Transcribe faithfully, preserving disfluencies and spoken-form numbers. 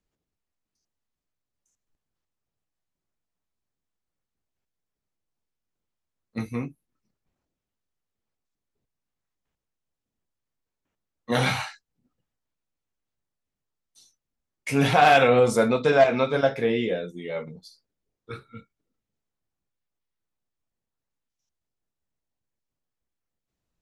Ujú. Ah, claro, o sea, no te la, no te la creías, digamos.